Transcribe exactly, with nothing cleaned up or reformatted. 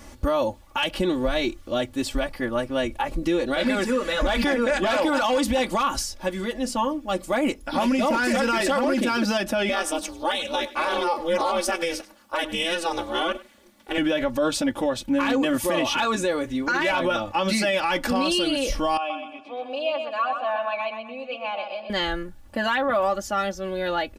bro, I can write like this record, like like I can do it. And Riker, would, do it, man. Riker, do it. Riker would always be like, Ross, have you written a song? Like, write it. How like, many times did I? How many times did I tell you guys? Let's write. Like, I don't know. We'd always have these ideas on the road. And it'd be like a verse and a chorus, and then we'd never bro, finish it. I was there with you. I, yeah, but I'm Dude, saying I constantly me, was trying. For me as an outsider, I'm like, I knew they had it in them. Because I wrote all the songs when we were like